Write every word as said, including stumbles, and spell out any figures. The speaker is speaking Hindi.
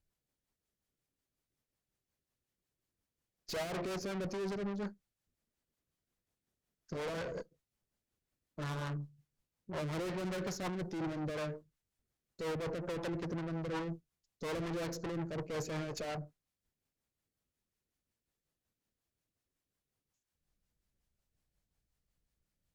चार कैसे हैं बताइए जरा मुझे थोड़ा। हाँ, और हर एक नंबर के सामने तीन नंबर है, तो बताओ टोटल कितने नंबर है? थोड़ा मुझे एक्सप्लेन कर कैसे है चार।